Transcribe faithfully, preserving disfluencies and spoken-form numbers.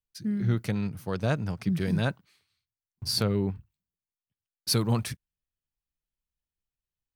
mm. who can afford that, and they'll keep mm-hmm. doing that. So, so it won't